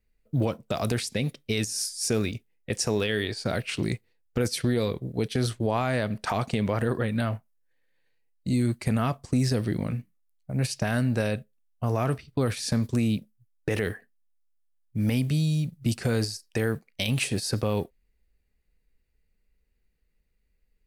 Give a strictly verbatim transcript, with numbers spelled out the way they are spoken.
what the others think is silly. It's hilarious, actually, but it's real, which is why I'm talking about it right now. You cannot please everyone. Understand that a lot of people are simply bitter. Maybe because they're anxious about